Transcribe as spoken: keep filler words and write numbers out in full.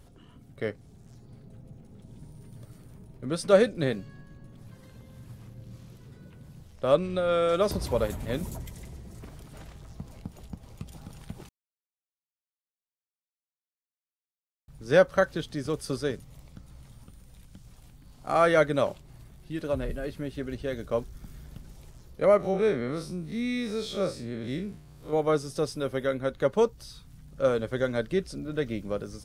Okay. Wir müssen da hinten hin. Dann äh, lass uns mal da hinten hin. Sehr praktisch, die so zu sehen. Ah ja, genau. Hier dran erinnere ich mich. Hier bin ich hergekommen. Ja, mein Problem. Wir müssen dieses Schloss hier bedienen. Normalerweise ist das in der Vergangenheit kaputt. Äh, in der Vergangenheit geht's und in der Gegenwart ist es